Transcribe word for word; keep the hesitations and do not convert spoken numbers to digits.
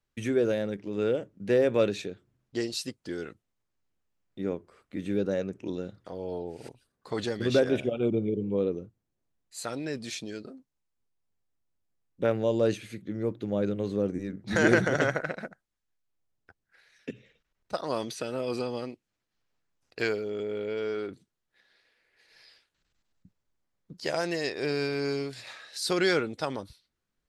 Gücü ve dayanıklılığı. D. Barışı. Gençlik diyorum. Yok. Gücü ve dayanıklılığı. Oo, koca Bunu meşe ben de şu ya. an öğreniyorum bu arada. Sen ne düşünüyordun? Ben vallahi hiçbir fikrim yoktu, maydanoz var diye biliyorum. Tamam, sana o zaman eee, yani eee, soruyorum, tamam.